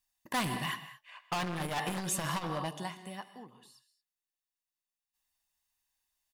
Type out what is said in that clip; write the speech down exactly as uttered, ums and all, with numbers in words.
Päivä. Anna ja Elsa haluavat lähteä ulos.